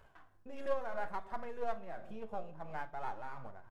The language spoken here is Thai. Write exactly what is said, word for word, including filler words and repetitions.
นี่เรื่องแล้วนะครับถ้าไม่เรื่องเนี่ยพี่คงทำงานตลาดล่างหมดอะ